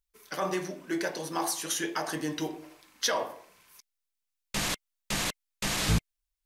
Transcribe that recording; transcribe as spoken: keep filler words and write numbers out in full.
Rendez-vous le quatorze mars. Sur ce, à très bientôt. Ciao.